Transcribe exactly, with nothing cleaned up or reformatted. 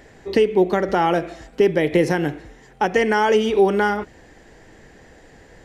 ਉੱਥੇ ਭੁੱਖ ਹੜਤਾਲ 'ਤੇ ਬੈਠੇ ਸਨ ਅਤੇ ਨਾਲ ਹੀ ਉਹਨਾਂ